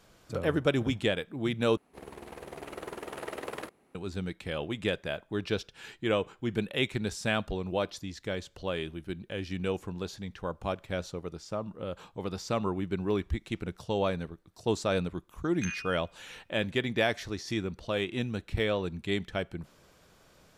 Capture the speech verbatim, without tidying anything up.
So, everybody, we get it. We know it was in McHale. We get that. We're just, you know, we've been aching to sample and watch these guys play. We've been, as you know, from listening to our podcasts over the summer. Uh, over the summer, we've been really p- keeping a close eye on the close eye on the recruiting trail, and getting to actually see them play in McHale in game type and